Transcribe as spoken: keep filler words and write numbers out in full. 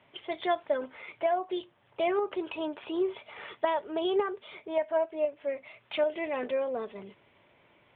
such a film, there will be they will contain scenes that may not be appropriate for children under eleven.